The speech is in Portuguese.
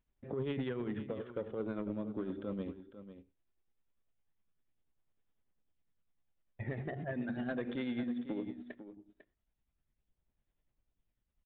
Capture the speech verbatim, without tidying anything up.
correria hoje para ficar fazendo alguma coisa também. também. Nada, que isso, pô.